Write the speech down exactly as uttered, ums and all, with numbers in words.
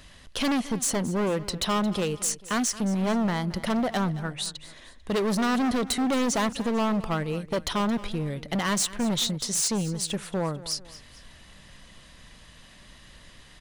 Kenneth had sent word to Tom Gates asking the young man to come to Elmhurst, but it was not until two days after the lawn party that Tom appeared and asked permission to see Mister Forbes.